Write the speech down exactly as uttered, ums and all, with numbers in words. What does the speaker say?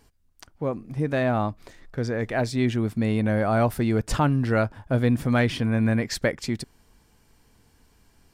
Well, here they are, because as usual with me, you know, I offer you a tundra of information and then expect you to